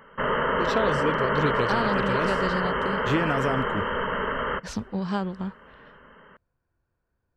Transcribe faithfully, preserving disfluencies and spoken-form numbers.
Charles Edward, druhý krát ženatý. Áno, druhý krát ženatý. Žije na zámku. Ja som uhadla.